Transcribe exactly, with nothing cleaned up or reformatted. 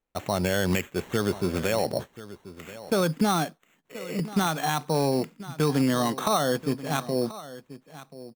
on there and make the services available. So it's not it's not Apple building their own cars, it's Apple